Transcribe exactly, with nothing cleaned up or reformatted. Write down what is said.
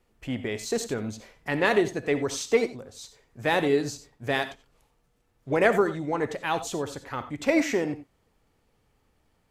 P-based systems, and that is that they were stateless. That is that whenever you wanted to outsource a computation,